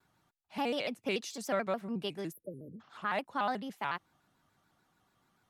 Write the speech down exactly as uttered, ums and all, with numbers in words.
Hey, it's Paige DeSorbo from Giggly Squad. High quality facts